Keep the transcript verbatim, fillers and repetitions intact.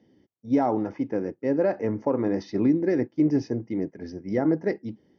Hi ha una fita de pedra en forma de cilindre de quinze centímetres de diàmetre i